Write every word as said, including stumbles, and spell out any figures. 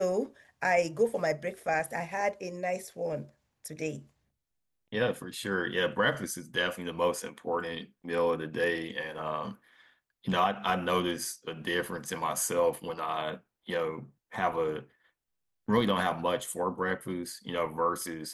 So I go for my breakfast. I had a nice one today. Yeah, for sure. Yeah, breakfast is definitely the most important meal of the day. And um, you know, I, I notice a difference in myself when I, you know, have a really don't have much for breakfast, you know, versus